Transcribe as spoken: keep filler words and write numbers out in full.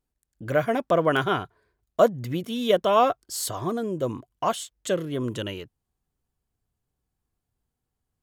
ग्रहणपर्वणः अद्वितीयता सानन्दम् आश्चर्यं जनयति।